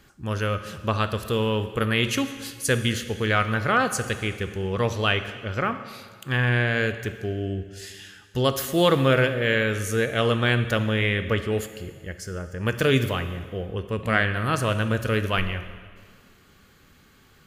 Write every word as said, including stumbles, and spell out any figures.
Може, багато хто про неї чув. Це більш популярна гра, це такий, типу, роглайк гра. Е, типу, платформер е, з елементами бойовки, як сказати, метроїдванія. О, от правильна назва, не метроїдванія.